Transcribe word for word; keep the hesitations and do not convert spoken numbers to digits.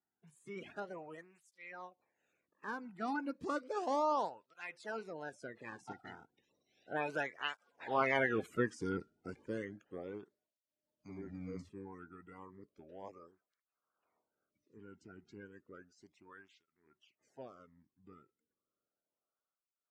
See how the winds feel? I'm going to plug the hole! But I chose a less sarcastic route. And I was like, I, well, I gotta go fix it, I think, right? And then that's why I want to go down with the water in a Titanic-like situation, which fun, but